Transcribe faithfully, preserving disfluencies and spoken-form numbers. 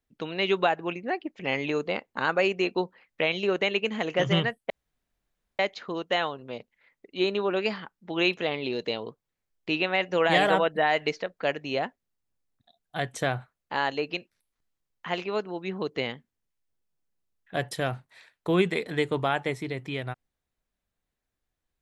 तुमने जो बात बोली थी ना कि फ्रेंडली होते हैं, हाँ भाई देखो, फ्रेंडली होते हैं लेकिन हल्का सा है ना टच होता है उनमें। ये नहीं बोलोगे हाँ, पूरे ही फ्रेंडली होते हैं वो। ठीक है, मैं थोड़ा यार हल्का आप। बहुत ज्यादा डिस्टर्ब कर दिया। अच्छा। हाँ लेकिन हल्के बहुत वो भी होते हैं। अच्छा। कोई दे, देखो बात ऐसी रहती है ना